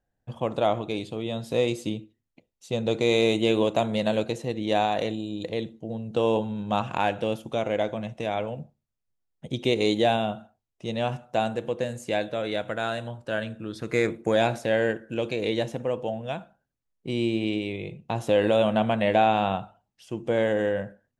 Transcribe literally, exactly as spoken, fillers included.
Mejor trabajo que hizo Beyoncé y sí, siento que llegó también a lo que sería el, el punto más alto de su carrera con este álbum y que ella tiene bastante potencial todavía para demostrar incluso que puede hacer lo que ella se proponga y hacerlo de una manera súper